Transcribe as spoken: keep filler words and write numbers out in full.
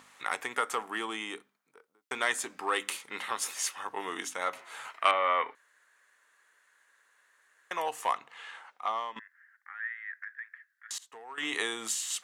And I think that's a really a nice break in terms of these Marvel movies to have. Uh, and all fun. Um, I, I think the story is